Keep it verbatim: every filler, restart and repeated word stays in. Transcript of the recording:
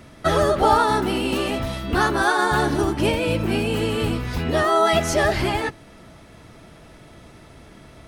Who bore me, mama who gave me no way to him.